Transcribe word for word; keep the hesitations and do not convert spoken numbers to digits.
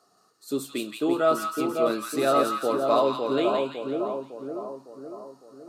Sus pinturas influenciadas por Paul Klee